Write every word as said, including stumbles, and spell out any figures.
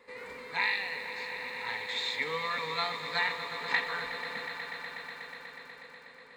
I sure love that pepper.